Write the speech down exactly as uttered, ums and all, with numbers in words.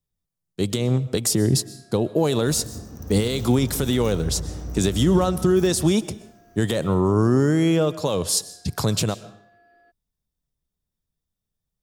Big game, big series. Go Oilers. Big week for the Oilers. Because if you run through this week, you're getting real close to clinching up